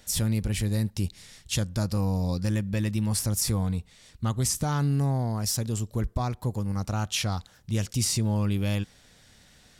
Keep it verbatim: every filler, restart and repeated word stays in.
azioni precedenti ci ha dato delle belle dimostrazioni, ma quest'anno è salito su quel palco con una traccia di altissimo livello.